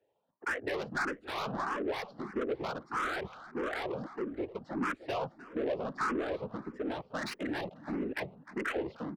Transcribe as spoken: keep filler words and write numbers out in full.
Right? There was not a time where I watched it. There was not a time where I was addicted to myself. There wasn't a time where I was addicted to my flesh. And I, I mean, I, I was